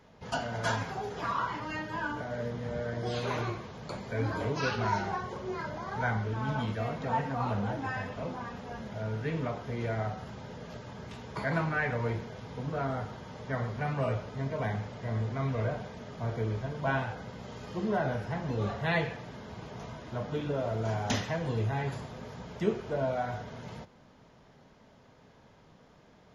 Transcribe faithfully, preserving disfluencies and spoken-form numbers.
tự chủ để mà làm được những gì đó cho bản thân mình thì càng tốt. À, riêng Lộc thì à, cả năm nay rồi cũng à, gần một năm rồi nha các bạn, gần một năm rồi đó. Và từ tháng ba, đúng ra là tháng mười hai, Lộc đi là, là tháng mười hai trước uh,